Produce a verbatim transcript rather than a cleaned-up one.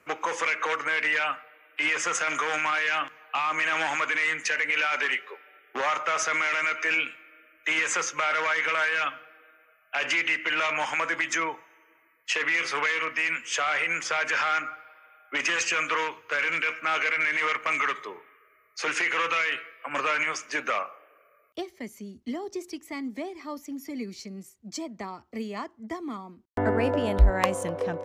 Book of record നേടിയ T S S അംഗവുമായ ആമിന മുഹമ്മദിനെയും ചടങ്ങിൽ ആദരിക്കും. വാർത്താ സമ്മേളനത്തിൽ ടി എസ് എസ് ഭാരവാഹികളായ അജി ടി പിള്ള, മുഹമ്മദ് ബിജു, ഷബീർ സുബൈറുദ്ദീൻ, ഷാഹിൻ ഷാജഹാൻ, വിജേഷ് ചന്ദ്രു, തരുൺ രത്നാകരൻ എന്നിവർ പങ്കെടുത്തു. സുൽഫിഖറുദായി, Amrita news, Jeddah. F S C Logistics and Warehousing Solutions, Jeddah, Riyadh, Dammam. Arabian Horizon Company.